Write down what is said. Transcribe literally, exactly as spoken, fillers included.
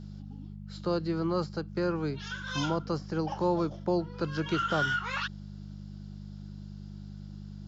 сто девяносто первый мотострелковый полк таджикистан